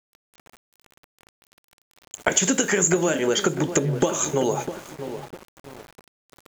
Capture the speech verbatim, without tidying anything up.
А что ты так разговариваешь, как будто бахнуло?